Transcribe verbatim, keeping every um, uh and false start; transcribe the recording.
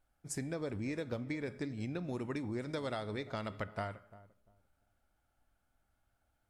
சின்னவர் வீர கம்பீரத்தில் இன்னும் ஒருபடி உயர்ந்தவராகவே காணப்பட்டார்.